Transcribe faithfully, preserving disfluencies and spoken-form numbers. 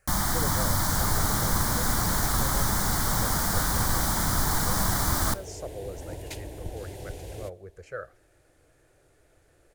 As supple as Lincoln did before he went to dwell with the sheriff.